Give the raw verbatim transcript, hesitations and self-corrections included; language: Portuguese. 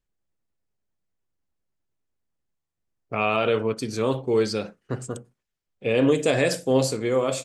Cara, eu vou te dizer uma coisa. É muita responsa, viu? Eu acho